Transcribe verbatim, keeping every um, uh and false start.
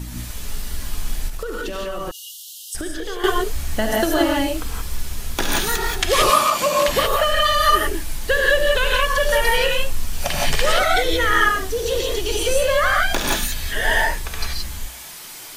Good job. Switch it on. That's the way. What's going on? Don't touch it, baby. What? Did you, did you see that?